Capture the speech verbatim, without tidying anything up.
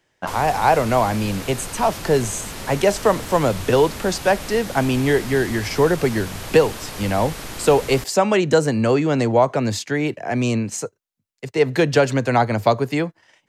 I, I don't know. I mean, it's tough because I guess from, from a build perspective, I mean, you're you're you're shorter, but you're built, you know? So if somebody doesn't know you and they walk on the street, I mean, if they have good judgment, they're not going to fuck with you.